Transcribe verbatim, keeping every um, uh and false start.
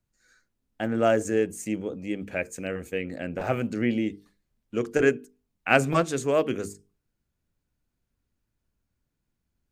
analyze it, see what the impacts and everything. And I haven't really looked at it as much as well, because